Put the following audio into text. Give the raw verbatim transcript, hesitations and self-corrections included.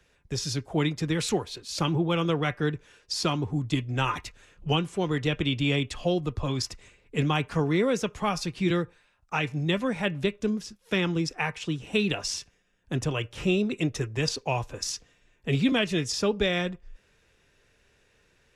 This is according to their sources, some who went on the record, some who did not. One former deputy D A told the Post, "In my career as a prosecutor, I've never had victims' families actually hate us until I came into this office." And you can imagine it's so bad.